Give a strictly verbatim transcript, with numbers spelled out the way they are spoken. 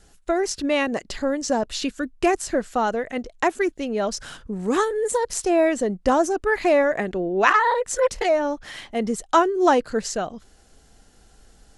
first man that turns up, she forgets her father and everything else, runs upstairs and does up her hair and wags her tail and is unlike herself.